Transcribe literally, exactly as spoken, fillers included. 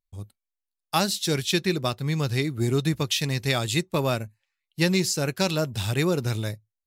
आहोत. आज चर्चेतील बातमीमध्ये विरोधी पक्षनेते अजित पवार यांनी सरकारला धारेवर धरलंय.